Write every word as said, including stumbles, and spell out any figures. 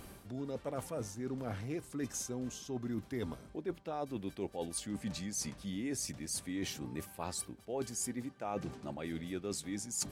Tribuna para fazer uma reflexão sobre o tema. O deputado doutor Paulo Schiuff disse que esse desfecho nefasto pode ser evitado, na maioria das vezes,